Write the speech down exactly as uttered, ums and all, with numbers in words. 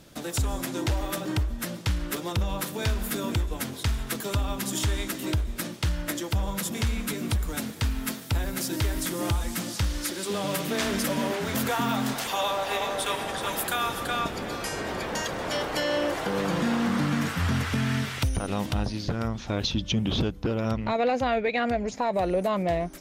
It's on the water, where my love will fill your lungs. The clouds are shaking, and your palms begin to crack. Hands against your eyes, see this love is all we've got. Heart is all we've got, got. سلام عزیزم، فرشید جون دوست دارم. اول از همه بگم امروز تولدمه.